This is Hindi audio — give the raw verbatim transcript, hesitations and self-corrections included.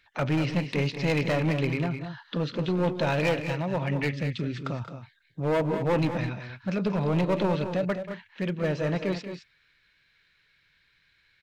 अभी इसने टेस्ट से रिटायरमेंट ले ली ना, तो उसका जो वो टारगेट था ना वो हंड्रेड सेंचुरीज का, वो अब हो नहीं पाया। मतलब देखो होने को तो हो सकता है, बट फिर वैसा है ना कि